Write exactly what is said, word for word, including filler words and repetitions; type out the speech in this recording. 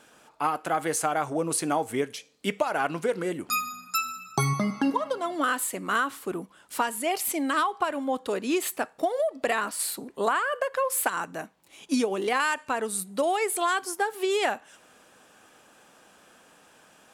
a atravessar a rua no sinal verde e parar no vermelho. Quando não há semáforo, fazer sinal para o motorista com o braço lá da calçada e olhar para os dois lados da via,